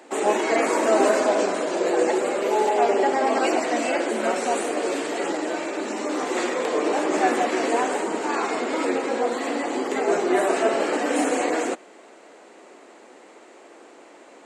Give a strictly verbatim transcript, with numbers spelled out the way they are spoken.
Por tres todos. Ahorita me van a sostener y no son.